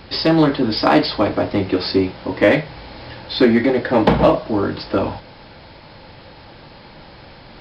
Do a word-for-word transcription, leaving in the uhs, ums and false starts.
Similar to the side swipe, I think you'll see, okay? So you're going to come upwards though.